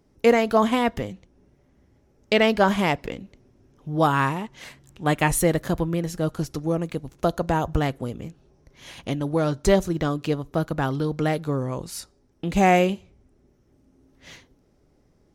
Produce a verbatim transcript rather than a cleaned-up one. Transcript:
It ain't gonna happen. It ain't gonna happen. Why? Like I said a couple minutes ago, because the world don't give a fuck about black women. And the world definitely don't give a fuck about little black girls. Okay?